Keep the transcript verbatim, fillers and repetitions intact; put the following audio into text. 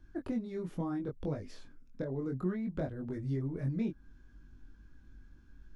Where can you find a place that will agree better with you and me?